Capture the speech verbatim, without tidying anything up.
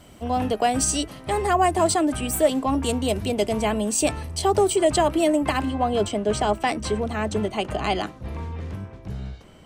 灯光的关系，让他外套上的橘色荧光点点变得更加明显，超逗趣的照片令大批网友全都笑翻，直呼他真的太可爱啦。